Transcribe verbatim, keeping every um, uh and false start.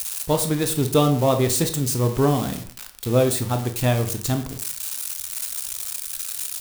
Possibly this was done by the assistance of a bribe to those who had the care of the temple.